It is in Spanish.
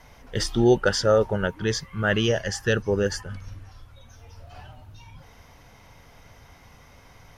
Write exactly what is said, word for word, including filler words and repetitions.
Estuvo casado con la actriz María Ester Podestá.